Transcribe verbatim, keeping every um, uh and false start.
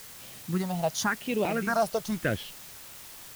Budeme hrať Shakiru. Ale teraz to čítaš.